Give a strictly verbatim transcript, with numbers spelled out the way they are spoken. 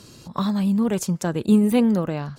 아, 나 이 노래 진짜 내 인생 노래야.